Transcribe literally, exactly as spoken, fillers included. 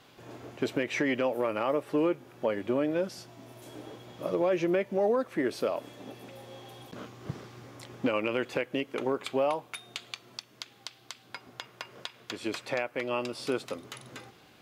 Just make sure you don't run out of fluid while you're doing this. Otherwise you make more work for yourself. Now another technique that works well is just tapping on the system.